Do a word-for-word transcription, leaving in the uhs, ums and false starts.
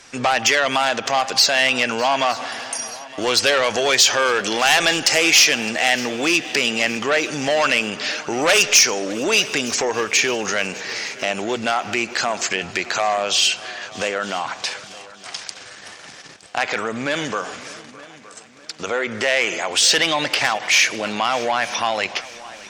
by Jeremiah the prophet, saying, in Ramah was there a voice heard, lamentation and weeping and great mourning, Rachel weeping for her children, and would not be comforted because they are not. I can remember the very day I was sitting on the couch when my wife Holly